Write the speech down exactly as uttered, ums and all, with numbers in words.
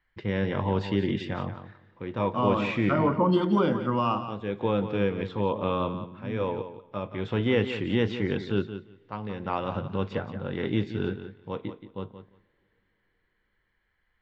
天，然后七里香，回到过哦，还有去。双截棍是吧？双节棍，对，没错，呃，还有呃，比如说夜曲，夜曲也是当年拿了很多奖的，也一直我一我